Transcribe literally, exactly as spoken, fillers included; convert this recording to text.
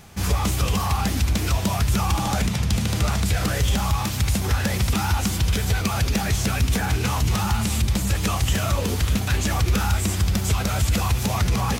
Cannot last. Sick of you and your mess. Time has come for my